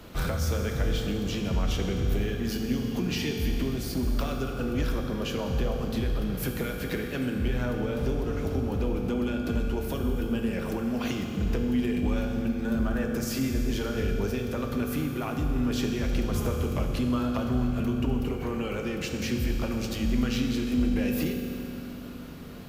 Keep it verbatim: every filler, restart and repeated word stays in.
خاصة هذاك علاش اليوم جينا مع الشباب لازم اليوم كل شاب في تونس يكون قادر انه يخلق المشروع نتاعو انطلاقا من فكره فكره يامن بها، ودور الحكومه ودور الدوله ان توفر له المناخ والمحيط من تمويلات ومن معناها تسهيل الاجراءات، وهذا انطلقنا فيه بالعديد من المشاريع كما ستارت اب كما قانون اللوتو انتربرونور، هذا باش نمشيو في قانون جديد اما جيل من الباعثين